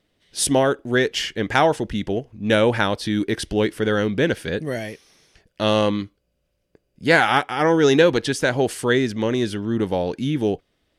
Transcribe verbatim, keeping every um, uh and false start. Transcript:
smart, rich, and powerful people know how to exploit for their own benefit. Right. Um, yeah, I, I don't really know, but just that whole phrase, money is the root of all evil.